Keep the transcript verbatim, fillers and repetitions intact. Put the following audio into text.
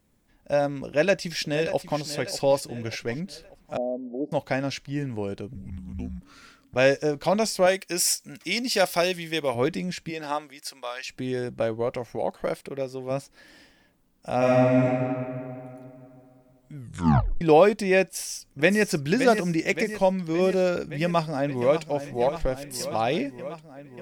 ähm, relativ schnell relativ auf Counter-Strike Source umgeschwenkt, ähm, wo es noch keiner spielen wollte. Weil äh, Counter-Strike ist ein ähnlicher Fall, wie wir bei heutigen Spielen haben, wie zum Beispiel bei World of Warcraft oder sowas. Ähm, die Leute jetzt, wenn jetzt eine Blizzard jetzt, um die Ecke jetzt, kommen würde, jetzt, wir machen ein World of Warcraft zwei,